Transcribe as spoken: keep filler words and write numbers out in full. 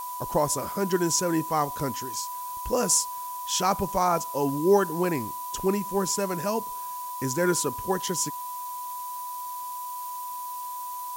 across one hundred seventy-five countries. Plus, Shopify's award-winning twenty-four seven help is there to support your success.